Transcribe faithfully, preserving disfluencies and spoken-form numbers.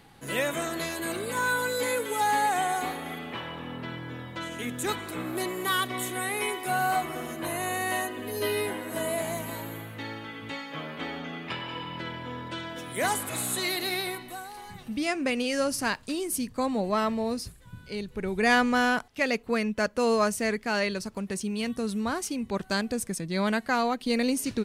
Living in a lonely world, she took the midnight train going anywhere. Just a city boy. Bienvenidos a INSI ¿Cómo vamos? El programa que le cuenta todo acerca de los acontecimientos más importantes que se llevan a cabo aquí en el Instituto